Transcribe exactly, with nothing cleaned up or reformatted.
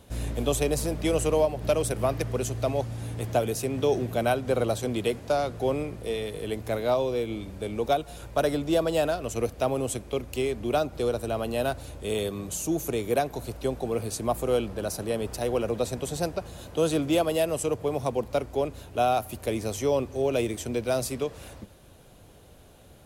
Entonces, en ese sentido, nosotros vamos a estar observantes, por eso estamos estableciendo un canal de relación directa con eh, el encargado del, del local, para que el día de mañana, nosotros estamos en un sector que durante horas de la mañana eh, sufre gran congestión, como es el semáforo del, de la salida de Michaigo en la ruta ciento sesenta. Entonces, el día de mañana nosotros podemos aportar con la fiscalización o la dirección de tránsito.